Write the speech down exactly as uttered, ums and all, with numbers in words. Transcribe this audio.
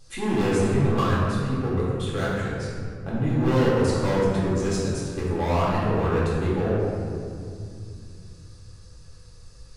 Few years leaving the minds of people with abstractions, a new will was called into existence to give law and order to the old.